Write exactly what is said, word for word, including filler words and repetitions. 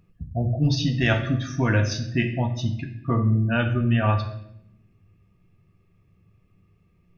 On considère toutefois la cité antique comme une agglomération.